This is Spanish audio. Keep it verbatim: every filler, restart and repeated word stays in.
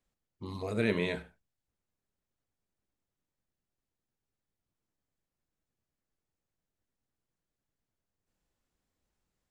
Madre mía.